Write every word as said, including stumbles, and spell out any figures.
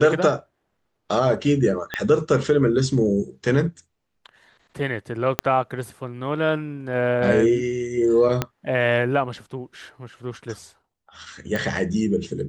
حضرت. كده. اه اكيد يا مان، حضرت الفيلم اللي اسمه تيننت. تينت اللي هو بتاع كريستوفر نولان آه ايوه. آه لا، ما شفتوش ما شفتوش لسه. يا اخي عجيب الفيلم